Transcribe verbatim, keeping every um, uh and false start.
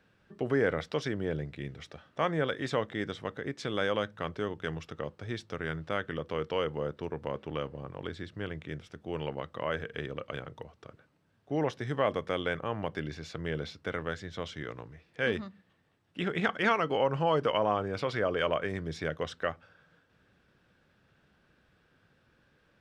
Vieras, tosi mielenkiintoista. Tanjalle iso kiitos, vaikka itsellä ei olekaan työkokemusta kautta historiaa, niin tämä kyllä toi toivoa ja turvaa tulevaan. Oli siis mielenkiintoista kuunnella, vaikka aihe ei ole ajankohtainen. Kuulosti hyvältä tälleen ammatillisessa mielessä, terveisin sosionomi. Hei, mm-hmm. ihan, ihana kun on hoitoalan ja sosiaalialan ihmisiä, koska